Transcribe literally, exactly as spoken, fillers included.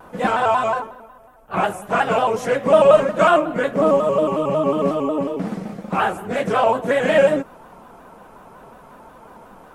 از تلاش گردان بگو، از نجات